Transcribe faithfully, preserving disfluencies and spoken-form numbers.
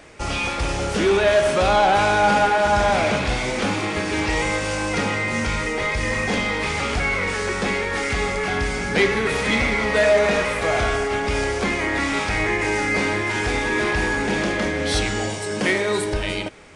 Feel that fire. Make her feel that fire. She wants her nails painted.